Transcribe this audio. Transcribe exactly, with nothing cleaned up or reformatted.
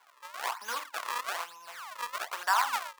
nước từ đó